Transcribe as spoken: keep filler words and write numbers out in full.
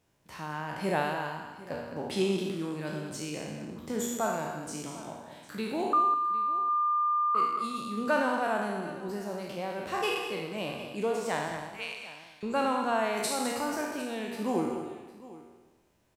다 대라. 그러니까 뭐 비행기 비용이라든지 아니면 호텔 숙박이라든지 이런 거. 그리고 그리고 이 윤가명가라는 곳에서는 계약을 파기했기 때문에 이루어지지 않았는데 윤가명가에 처음에 컨설팅을 들어올